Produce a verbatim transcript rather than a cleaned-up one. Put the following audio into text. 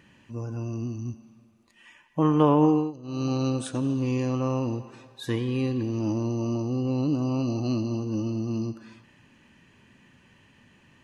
اللهم صل على سيدنا